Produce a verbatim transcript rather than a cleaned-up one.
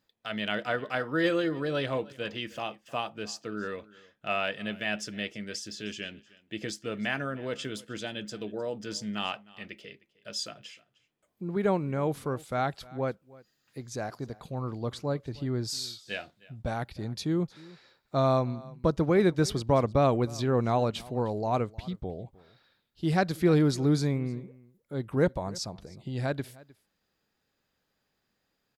I mean, I I, I really really hope that he thought thought this through uh, in advance of making this decision, because the manner in which it was presented to the world does not indicate as such. We don't know for a fact what exactly the corner looks like that he was yeah. backed into. Um, but the way that this was brought about with zero knowledge for a lot of people, he had to feel he was losing a grip on something. He had to... F-